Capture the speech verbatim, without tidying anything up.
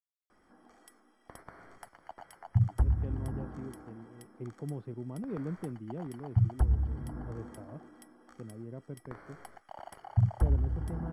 Es que él no haya sido, él, él como ser humano, y él lo entendía, y él lo decía, lo, lo aceptaba, que nadie era perfecto, pero en ese tema